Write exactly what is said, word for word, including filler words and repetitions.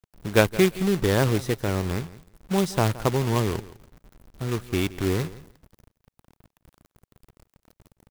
গাখীৰখিনি বেয়া হৈছে কাৰণে মই চাহ খাব নোৱাৰোঁ আৰু সেইটোৱে